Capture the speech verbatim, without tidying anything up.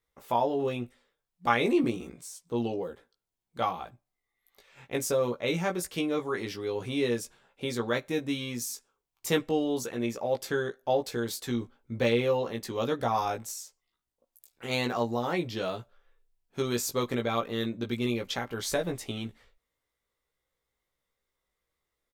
following by any means the Lord God. And so Ahab is king over Israel. He is he's erected these temples and these altar altars to Baal and to other gods. And Elijah, who is spoken about in the beginning of chapter seventeen,